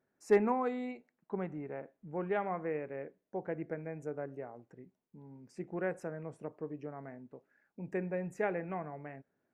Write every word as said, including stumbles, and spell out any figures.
Se noi, come dire, vogliamo avere poca dipendenza dagli altri, mh, sicurezza nel nostro approvvigionamento, un tendenziale non aumento